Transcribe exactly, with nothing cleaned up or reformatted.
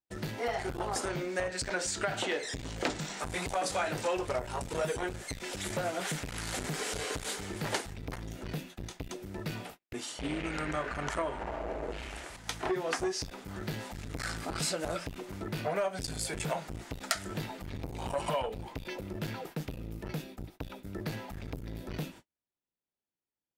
Yeah. Good luck to them, they're just going to scratch you. I think if I was fighting a polar bear, I'd have to let it win. Fair enough. The human remote control. Who was this? I don't know. I wonder what happens if I switch it on. Whoa.